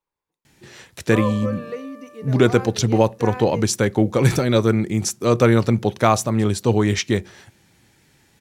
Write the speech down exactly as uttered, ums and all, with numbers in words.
který budete potřebovat pro to, abyste koukali tady na ten, inst- tady na ten podcast a měli z toho ještě